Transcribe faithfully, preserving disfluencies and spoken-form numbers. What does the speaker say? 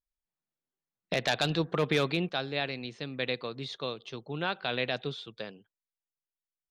Eta kantu propioekin taldearen izen bereko disko txukuna kaleratu zuten.